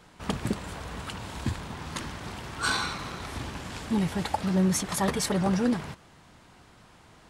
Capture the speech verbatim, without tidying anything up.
Non mais faut être con, même aussi pour s'arrêter sur les bandes jaunes.